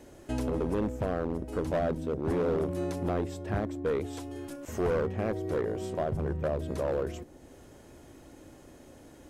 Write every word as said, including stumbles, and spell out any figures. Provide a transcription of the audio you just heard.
And the wind farm provides a real nice tax base for our taxpayers, five hundred thousand dollars.